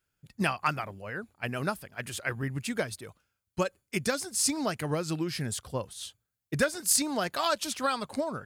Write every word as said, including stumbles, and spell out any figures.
Now, I'm not a lawyer. I know nothing. I just I read what you guys do. But it doesn't seem like a resolution is close. It doesn't seem like, oh, it's just around the corner.